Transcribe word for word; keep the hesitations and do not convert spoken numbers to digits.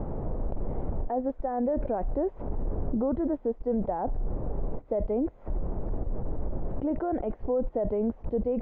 As a standard practice, go to the System tab, Settings, click on Export Settings to take